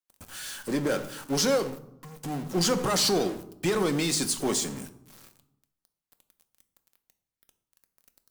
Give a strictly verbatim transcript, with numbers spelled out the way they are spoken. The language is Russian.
Ребят, уже, уже прошел первый месяц осени.